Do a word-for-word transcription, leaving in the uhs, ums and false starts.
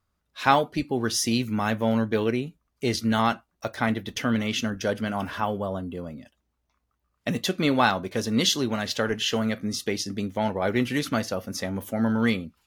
how people receive my vulnerability is not a kind of determination or judgment on how well I'm doing it. And it took me a while, because initially when I started showing up in these spaces and being vulnerable, I would introduce myself and say, I'm a former Marine.